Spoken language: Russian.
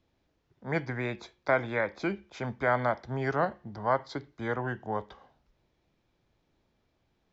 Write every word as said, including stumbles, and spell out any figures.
медведь тольятти чемпионат мира двадцать первый год